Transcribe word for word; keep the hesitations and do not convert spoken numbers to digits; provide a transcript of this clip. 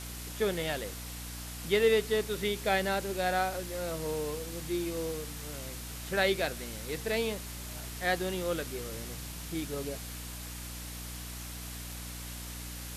ਝੋਨੇ वाले ਜਿਹਦੇ ਵਿੱਚ ਤੁਸੀਂ ਕਾਇਨਾਤ वगैरह हो दी छड़ाई करते हैं इस तरह ही है ए दोनों वो लगे हुए हैं ठीक हो गया।